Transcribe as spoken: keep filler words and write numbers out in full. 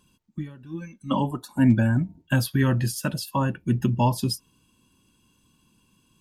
We are doing an overtime ban as we are dissatisfied with the bosses.